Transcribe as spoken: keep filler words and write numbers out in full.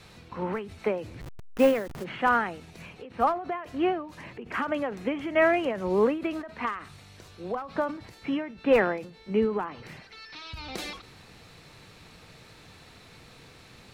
great things. Dare to shine. It's all about you becoming a visionary and leading the pack. Welcome to your daring new life.